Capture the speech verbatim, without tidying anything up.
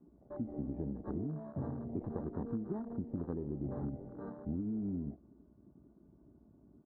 Si c'est le jeune Napoléon, et c'est avec enthousiasme qu'il relève le défi. Oui,